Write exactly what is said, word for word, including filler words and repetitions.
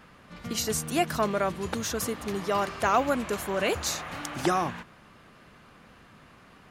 Ist das die Kamera, wo du schon seit einem Jahr dauernd davon redest? Ja.